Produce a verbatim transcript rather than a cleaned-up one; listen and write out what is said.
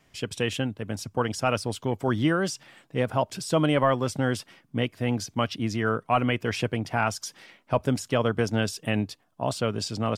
ShipStation. They've been supporting Side Hustle School for years. They have helped so many of our listeners make things much easier, automate their shipping tasks, help them scale their business. And also, this is not a